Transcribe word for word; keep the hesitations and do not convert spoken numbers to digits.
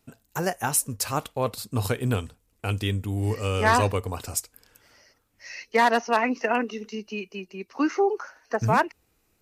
allerersten Tatort noch erinnern, an den du äh, ja. sauber gemacht hast? Ja, das war eigentlich die, die, die, die, die Prüfung. Das mhm. war